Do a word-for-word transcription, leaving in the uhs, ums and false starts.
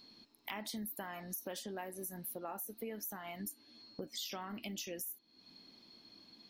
Achenstein specializes in philosophy of science with strong interests